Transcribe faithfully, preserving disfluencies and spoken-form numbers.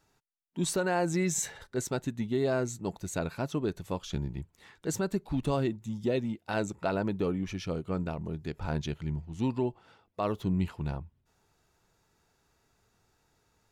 دوستان عزیز، قسمت دیگه از نقطه سرخط رو به اتفاق شنیدیم. قسمت کوتاه دیگری از قلم داریوش شایگان در مورد پنج اقلیم حضور رو براتون میخونم.